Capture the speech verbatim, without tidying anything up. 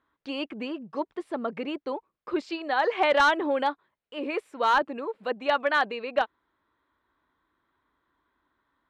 Cake ਦੀ ਗੁਪਤ ਸਮੱਗਰੀ ਤੋਂ ਖੁਸ਼ੀ ਨਾਲ ਹੈਰਾਨ ਹੋਣਾ, ਇਹ ਸੁਆਦ ਨੂੰ ਵਧੀਆ ਬਣਾ ਦੇਵੇਗਾ।